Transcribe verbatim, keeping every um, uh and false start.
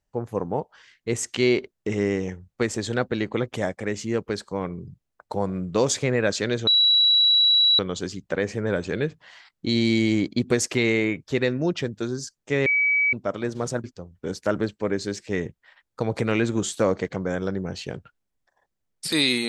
conformó es que eh, pues es una película que ha crecido pues con, con dos generaciones o no sé si tres generaciones y, y pues que quieren mucho, entonces que contarles más alto. Entonces tal vez por eso es que como que no les gustó que cambiaran la animación. Sí,